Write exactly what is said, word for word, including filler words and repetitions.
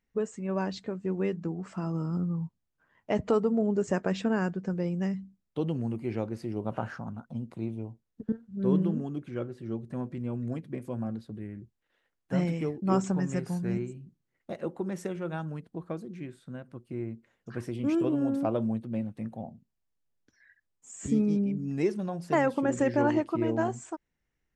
Assim, eu acho que eu vi o Edu falando. É todo mundo ser apaixonado também, né? Todo mundo que joga esse jogo apaixona. É incrível. Todo Uhum. mundo que joga esse jogo tem uma opinião muito bem formada sobre ele. Tanto que É, eu, eu nossa, mas é bom mesmo. comecei. É, eu comecei a jogar muito por causa disso, né? Porque eu pensei, gente, todo mundo Uhum. fala muito bem, não tem como. E, e- e Sim. mesmo não sendo É, um eu estilo de comecei pela jogo que eu. recomendação.